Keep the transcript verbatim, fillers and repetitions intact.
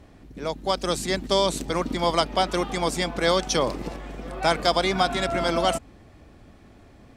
Y los cuatrocientos, penúltimo Black Panther, último siempre ocho. Tarca París mantiene primer lugar.